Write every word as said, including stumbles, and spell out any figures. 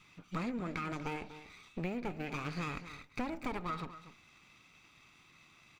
பயம் உண்டானது. வீடு வீடாக தெரு தெருவாக